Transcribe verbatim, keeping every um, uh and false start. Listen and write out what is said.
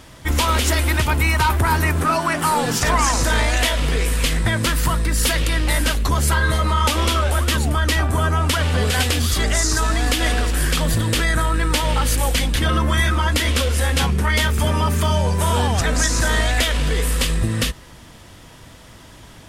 Before checking if I did, I'll probably blow it on strong. Every fucking second, and of course I love my hood. But this money, what I'm reppin'. I be shitting on these niggas. Go stupid on them hoes. I'm smoking killer with my niggas, and I'm praying for my phone. Everything epic.